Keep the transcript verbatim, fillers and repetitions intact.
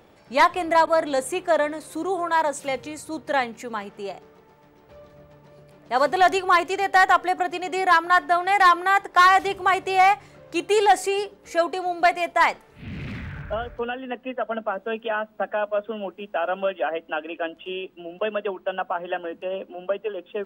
या केंद्रावर लसीकरण सुरू होणार असल्याची सूत्रांची माहिती आहे। याबद्दल अधिक माहिती देतात आपले प्रतिनिधी रामनाथ दवणे। रामनाथ, काय अधिक माहिती आहे? किती लसी शेवटी मुंबईत येत आहेत? सोनाली, नक्कीच आपण पाहतोय की आज सकाळपासून मोठी तारांबळ जी आहेत नागरिकांची मुंबईमध्ये उडताना पाहायला मिळते। मुंबईतील एकशे